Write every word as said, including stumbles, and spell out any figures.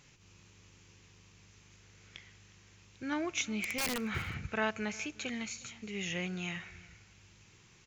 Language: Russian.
научный фильм про относительность движения